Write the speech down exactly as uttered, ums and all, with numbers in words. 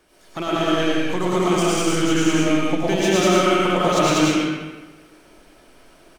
하나님의 거룩한 말씀을 주시는 복된 시간을 허락하시는